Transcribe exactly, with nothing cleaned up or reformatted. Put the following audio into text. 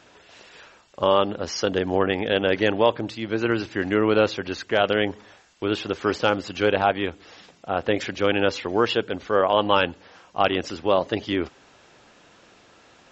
on a Sunday morning. And again, welcome to you visitors. If you're newer with us or just gathering with us for the first time, it's a joy to have you. Uh, thanks for joining us for worship and for our online audience as well. Thank you.